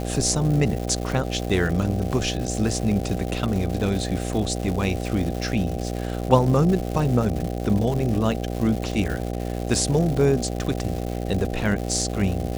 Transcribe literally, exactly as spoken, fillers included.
for some minutes crouched there among the bushes, listening to the coming of those who forced their way through the trees, while moment by moment the morning light grew clearer. The small birds twittered and the parrots screamed.